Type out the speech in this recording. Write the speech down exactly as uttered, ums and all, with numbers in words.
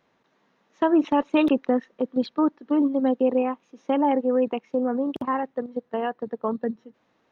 Savisaar selgitas, et mis puutub üldnimekirja, siis selle järgi võidakse ilma mingi hääletamiseta jaotada kompensatsiooni.